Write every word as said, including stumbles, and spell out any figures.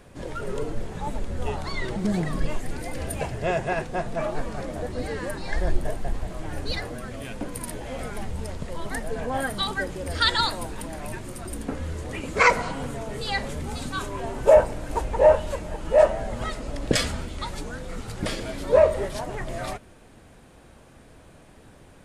Over. Tunnel. Here.